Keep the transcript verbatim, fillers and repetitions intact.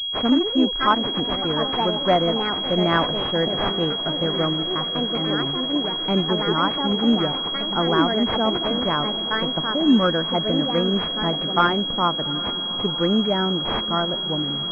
Some few Protestant spirits regretted the now assured escape of their Roman Catholic enemies, and would not even yet allow themselves to doubt that the whole murder had been arranged by divine providence to bring down the Scarlet Woman.